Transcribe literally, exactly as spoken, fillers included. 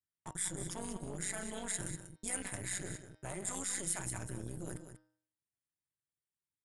是中国山东省烟台市莱州市下辖的一个